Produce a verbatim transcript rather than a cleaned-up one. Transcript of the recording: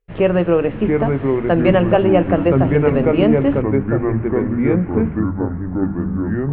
Izquierda y Progresista, Izquierda y Progresista también alcaldes y alcaldesas independientes.